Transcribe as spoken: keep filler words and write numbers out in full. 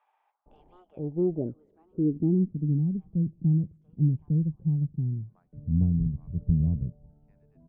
A vegan who is running for the United States Senate in the state of California. My name is Tristan Roberts.